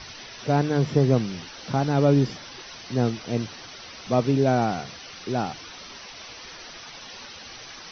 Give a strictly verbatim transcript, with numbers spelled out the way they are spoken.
Cannabism, cannabism, and Bavila.